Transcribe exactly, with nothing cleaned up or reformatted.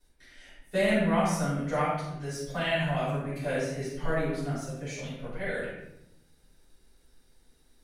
Van Rossum dropped this plan, however, because his party was not sufficiently prepared.